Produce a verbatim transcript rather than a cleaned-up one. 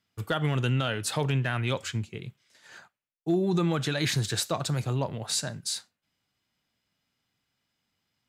of grabbing one of the nodes, holding down the Option key, all the modulations just start to make a lot more sense.